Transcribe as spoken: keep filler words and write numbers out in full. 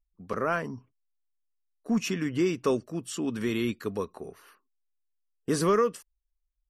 брань. Куча людей толкутся у дверей кабаков. Из ворот